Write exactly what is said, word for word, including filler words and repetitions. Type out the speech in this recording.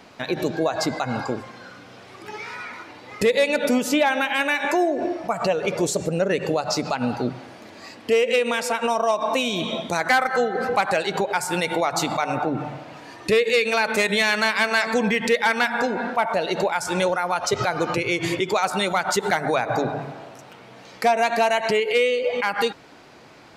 Nah, itu kewajibanku. Dek ngedusi anak-anakku, padahal iku sebenarnya kewajibanku. Dek masakno roti bakarku, padahal iku asline kewajibanku. Dek ngladeni anak-anakku, didik anakku, padahal iku asline ora wajib kanggo dek, iku asline wajib kanggo aku. Gara-gara dek ati